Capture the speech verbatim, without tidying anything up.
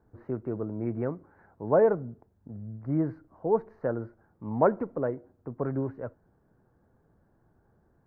suitable medium where these host cells multiply to produce a